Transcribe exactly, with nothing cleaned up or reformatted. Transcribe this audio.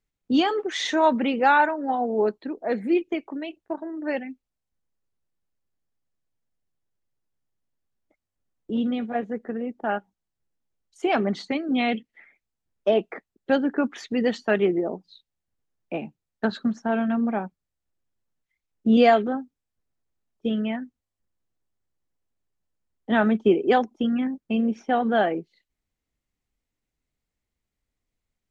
E ambos se obrigaram um ao outro a vir ter comigo para removerem. E nem vais acreditar. Sim, ao menos tem dinheiro. É que, pelo que eu percebi da história deles, é, eles começaram a namorar. E ela tinha. Não, mentira. Ele tinha a inicial da ex.